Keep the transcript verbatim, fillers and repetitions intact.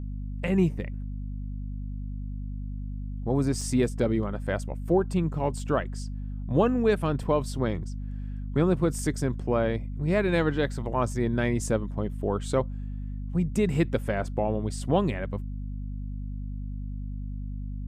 anything. What was this C S W on a fastball? fourteen called strikes. One whiff on twelve swings. We only put six in play. We had an average exit velocity of ninety-seven point four, so we did hit the fastball when we swung at it, but